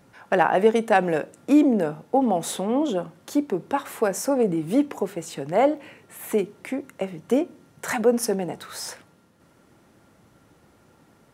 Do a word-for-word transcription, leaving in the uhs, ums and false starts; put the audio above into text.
Voilà, un véritable hymne au mensonge qui peut parfois sauver des vies professionnelles. C Q F D, très bonne semaine à tous.